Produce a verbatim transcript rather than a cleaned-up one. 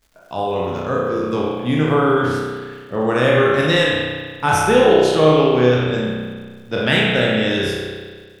all over the earth, the universe, or whatever. And then I still struggle with, and the main thing is,